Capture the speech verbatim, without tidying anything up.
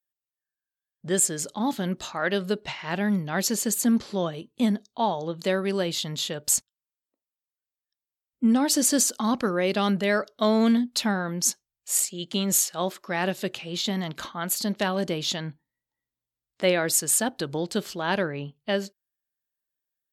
This is often part of the pattern narcissists employ in all of their relationships. Narcissists operate on their own terms, seeking self-gratification and constant validation. They are susceptible to flattery, as